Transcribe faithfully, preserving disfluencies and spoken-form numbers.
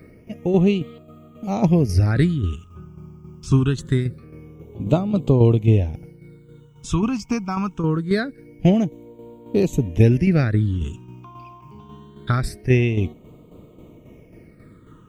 ਉਹੀ ਆਹੋ ਜ਼ਾਰੀ ਏ। ਸੂਰਜ ਤੇ ਦਮ ਤੋੜ ਗਿਆ, ਸੂਰਜ ਤੇ ਦਮ ਤੋੜ ਗਿਆ, ਹੁਣ ਇਸ ਦਿਲ ਦੀ ਵਾਰੀ ਏ। ਹੱਸਦੇ